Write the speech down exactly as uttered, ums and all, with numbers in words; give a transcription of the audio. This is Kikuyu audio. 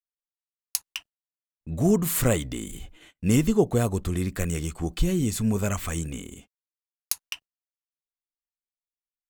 Good Friday nĩ thigũkũ ya gũtũririkania gĩkuũ kĩa Yesu mũtharaba-inĩ.